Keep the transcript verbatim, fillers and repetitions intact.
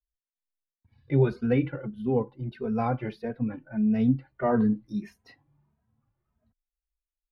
It was later absorbed into a larger settlement and named Garden East.